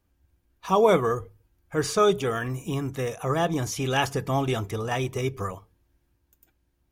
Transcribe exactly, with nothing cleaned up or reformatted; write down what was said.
However, her sojourn in the Arabian Sea lasted only until late April.